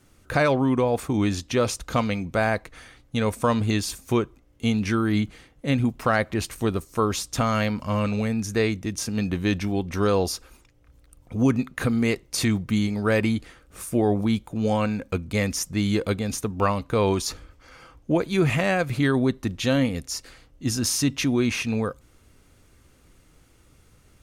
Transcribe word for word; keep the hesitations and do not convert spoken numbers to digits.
Kyle Rudolph, who is just coming back, you know, from his foot injury and who practiced for the first time on Wednesday, did some individual drills, wouldn't commit to being ready for week one against the against the Broncos. What you have here with the Giants is a situation where